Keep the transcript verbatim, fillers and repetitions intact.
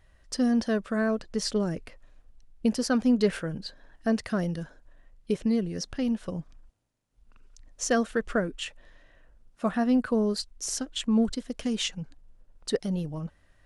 turned her proud dislike into something different and kinder, if nearly as painful. Self-reproach for having caused such mortification to anyone.